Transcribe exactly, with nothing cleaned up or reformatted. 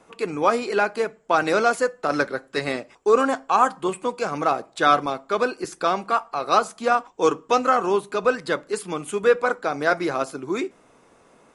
के नवाही इलाके पानेवाला से ताल्लुक रखते हैं। उन्होंने आठ दोस्तों के हमरा चार माह कबल इस काम का आगाज किया और पंद्रह रोज कबल जब इस मंसूबे पर कामयाबी हासिल हुई